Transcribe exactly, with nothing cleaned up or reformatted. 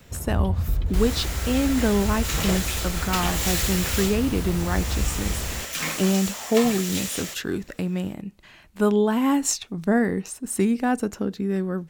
self, which in the likeness of God has been created in righteousness and holiness of truth. Amen. The last verse, see, guys, I told you they were